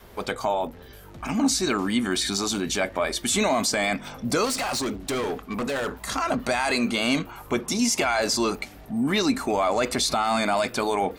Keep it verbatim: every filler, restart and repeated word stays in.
what they're called. I don't want to say the Reavers because those are the Jet Bikes, but you know what I'm saying. Those guys look dope, but they're kind of bad in game. But these guys look really cool. I like their styling. I like their little